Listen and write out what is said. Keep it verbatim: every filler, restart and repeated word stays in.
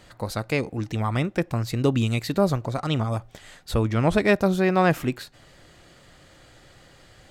Cosas que últimamente están siendo bien exitosas, son cosas animadas. So, yo no sé qué está sucediendo a Netflix.